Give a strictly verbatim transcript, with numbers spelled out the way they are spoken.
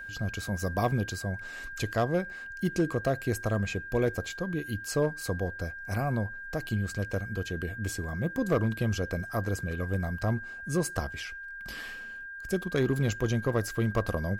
czy są zabawne, czy są ciekawe i tylko takie staramy się polecać Tobie i co sobotę rano taki newsletter do Ciebie wysyłamy, pod warunkiem, że ten adres mailowy nam tam zostawisz. Chcę tutaj również podziękować swoim patronom,